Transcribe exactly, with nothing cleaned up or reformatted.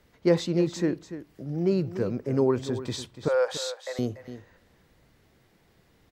Yes, you need to need them in order to disperse any